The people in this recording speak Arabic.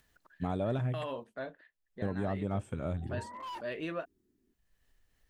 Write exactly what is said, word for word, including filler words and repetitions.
معلقة ولا حاجة. اه فاهم. هو يعني بيلعب بيلعب عادي. في الأهلي ف... بس. فايه بقى